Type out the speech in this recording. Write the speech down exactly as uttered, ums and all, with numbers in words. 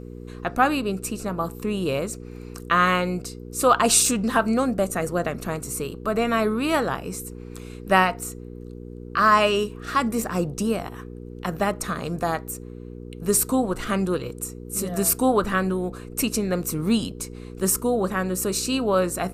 I've probably been teaching about three years. And so I should have known better is what I'm trying to say. But then I realized that I had this idea at that time that the school would handle it. So yeah. The school would handle teaching them to read. The school would handle. So she was, I,